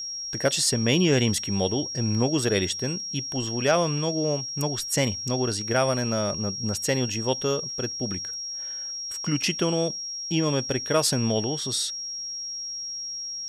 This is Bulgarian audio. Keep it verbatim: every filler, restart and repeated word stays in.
Така че семейният римски модул е много зрелищен и позволява много, много сцени, много разиграване на, на, на сцени от живота пред публика. Включително имаме прекрасен модул с